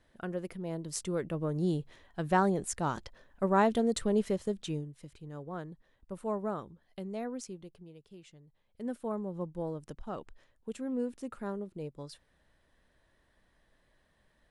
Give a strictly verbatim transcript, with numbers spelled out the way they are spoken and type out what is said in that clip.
under the command of Stuart d'Aubigny, a valiant Scot, arrived on the twenty-fifth of June, fifteen oh one, before Rome, and there received a communication in the form of a bull of the Pope, which removed the crown of Naples